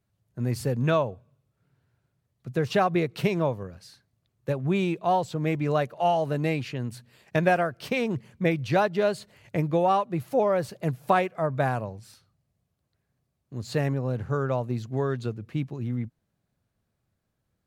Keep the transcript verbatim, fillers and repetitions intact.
And they said, no, but there shall be a king over us, that we also may be like all the nations, and that our king may judge us and go out before us and fight our battles. When Samuel had heard all these words of the people, he replied,